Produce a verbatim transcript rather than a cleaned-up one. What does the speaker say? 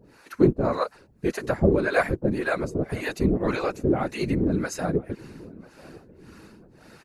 تويتر لتتحول لاحقا إلى مسرحية عرضت في العديد من المسارح.